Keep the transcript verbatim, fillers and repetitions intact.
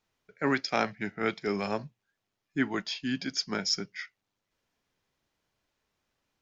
Every time he heard the alarm, he would heed its message.